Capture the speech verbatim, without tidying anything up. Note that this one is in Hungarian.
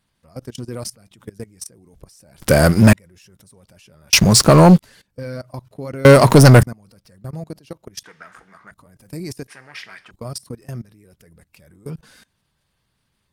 és azért azt látjuk, hogy az egész Európa szerte megerősödött az oltás ellenes mozgalom, akkor, akkor az emberek nem oltatják be magukat, és akkor is többen fognak meghalni. Tehát egész egyszerűen most látjuk azt, hogy emberi életekbe kerül,